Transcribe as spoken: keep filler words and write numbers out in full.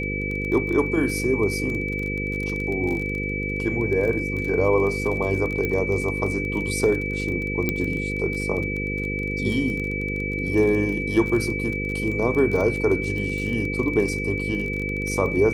Eu, eu percebo, assim, tipo, que mulheres, no geral, elas são mais apegadas a fazer tudo certinho quando dirige, tá, sabe? E, e, é, e eu percebo que, que, na verdade, cara, dirigir, tudo bem, você tem que saber